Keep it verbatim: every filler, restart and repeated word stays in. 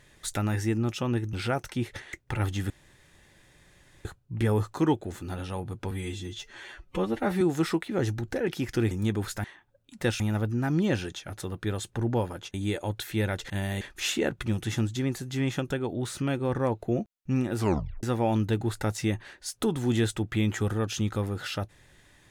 w Stanach Zjednoczonych rzadkich, prawdziwych białych kruków, należałoby powiedzieć. Potrafił wyszukiwać butelki, których nie był w stanie i też nie nawet namierzyć, a co dopiero spróbować je otwierać. W sierpniu tysiąc dziewięćset dziewięćdziesiątego ósmego roku zorganizował on degustację stu dwudziestu pięciu rocznikowych szat